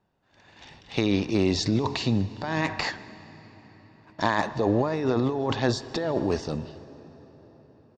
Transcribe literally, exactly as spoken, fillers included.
He is looking back at the way the Lord has dealt with them.